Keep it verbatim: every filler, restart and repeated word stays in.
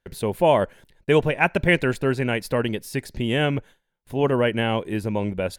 so far. They will play at the Panthers Thursday night starting at six p.m. Florida right now is among the best